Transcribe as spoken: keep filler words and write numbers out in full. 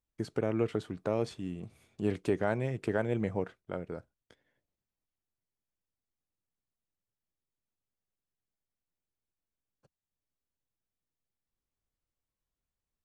que esperar los resultados y, y el que gane, que gane el mejor, la verdad.